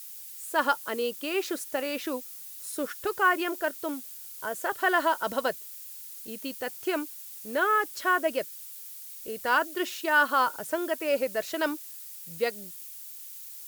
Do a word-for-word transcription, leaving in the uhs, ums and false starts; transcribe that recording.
सः अनेकेषु स्तरेषु सुष्ठु कार्यं कर्तुम् असफलः अभवत् इति तथ्यं न आच्छादयत्। एतादृश्याः असङ्गतेः दर्शनं व्यग्